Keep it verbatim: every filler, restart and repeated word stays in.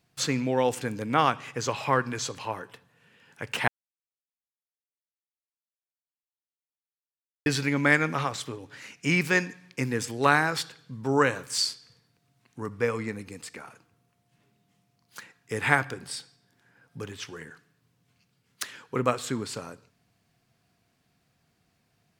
seen more often than not is a hardness of heart. A cat visiting a man in the hospital, even in his last breaths, rebellion against God. It happens, but it's rare. What about suicide?